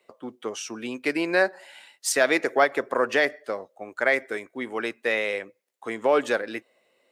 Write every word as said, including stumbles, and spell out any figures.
soprattutto su LinkedIn. Se avete qualche progetto concreto in cui volete coinvolgere le